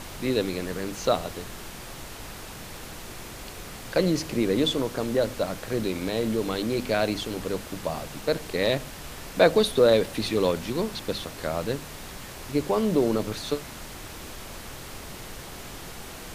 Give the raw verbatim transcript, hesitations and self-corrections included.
ditemi che ne pensate. Cagli scrive: io sono cambiata, credo in meglio, ma i miei cari sono preoccupati. Perché? Beh, questo è fisiologico, spesso accade, perché quando una persona